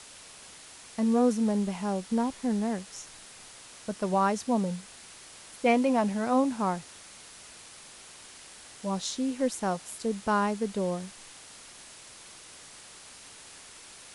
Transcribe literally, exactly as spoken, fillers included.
And Rosamond beheld not her nurse, but the wise woman, standing on her own hearth, while she herself stood by the door.